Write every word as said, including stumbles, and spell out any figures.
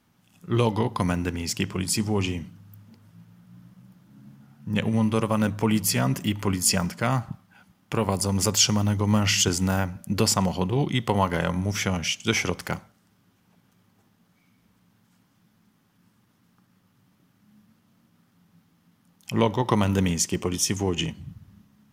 Logo Komendy Miejskiej Policji w Łodzi. Nieumundurowany policjant i policjantka prowadzą zatrzymanego mężczyznę do samochodu i pomagają mu wsiąść do środka. Logo Komendy Miejskiej Policji w Łodzi.